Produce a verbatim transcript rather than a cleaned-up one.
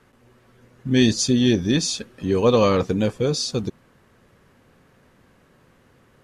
Mi yetti yid-s, yuɣal ɣer tnafa-s ad d-tekkes.